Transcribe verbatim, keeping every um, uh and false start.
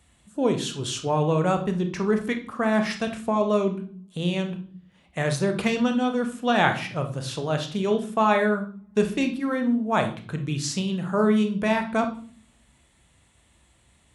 Voice was swallowed up in the terrific crash that followed, and, as there came another flash of the celestial fire, the figure in white could be seen hurrying back up